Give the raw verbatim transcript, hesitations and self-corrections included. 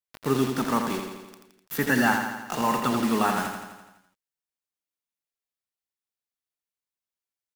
Producte propi. Fet allà, a l'Horta Oriolana.